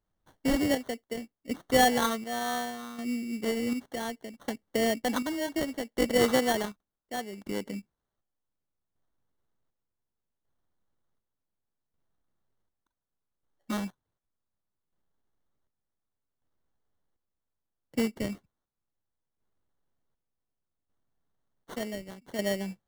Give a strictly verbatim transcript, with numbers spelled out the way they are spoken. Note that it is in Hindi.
ये भी कर सकते हैं। इसके अलावा क्या कर सकते हैं, अपन अपन क्या कर सकते हैं, ट्रेजर वाला क्या देख दिए थे, हाँ ठीक है, चलेगा चलेगा।